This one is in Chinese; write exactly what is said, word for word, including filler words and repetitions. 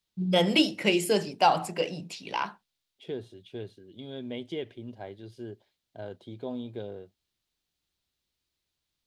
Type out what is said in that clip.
能力可以涉及到这个议题啦。确实确实，因为媒介平台就是呃提供一个